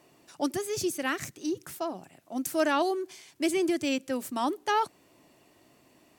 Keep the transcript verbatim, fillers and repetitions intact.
Und das ist uns recht eingefahren. Und vor allem, wir sind ja dort auf Manta.